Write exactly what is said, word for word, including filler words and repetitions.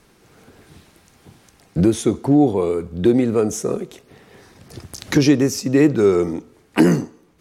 de ce cours deux mille vingt-cinq que j'ai décidé de,